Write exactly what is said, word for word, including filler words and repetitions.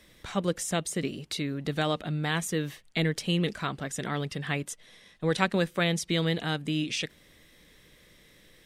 public subsidy to develop a massive entertainment complex in Arlington Heights. And we're talking with Fran Spielman of the Chicago